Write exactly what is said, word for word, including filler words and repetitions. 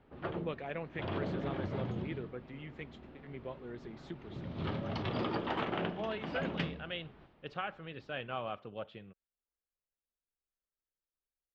Look, I don't think Chris is on this level either, but do you think Jimmy Butler is a superstar? Well, he certainly, I mean, it's hard for me to say no after watching